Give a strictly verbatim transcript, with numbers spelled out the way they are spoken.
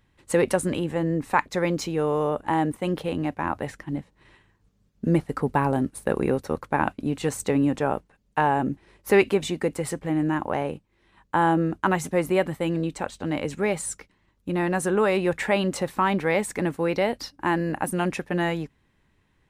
So it doesn't even factor into your um, thinking about this kind of mythical balance that we all talk about. You're just doing your job. Um, so it gives you good discipline in that way. Um, and I suppose the other thing, and you touched on it, is risk. You know, and as a lawyer, you're trained to find risk and avoid it. And as an entrepreneur, you